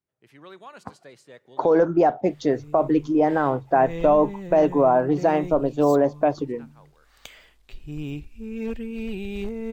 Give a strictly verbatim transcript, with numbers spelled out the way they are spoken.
If you really want us to stay sick, we'll... Columbia Pictures publicly announced that Doug Belgrad resigned from his role as president.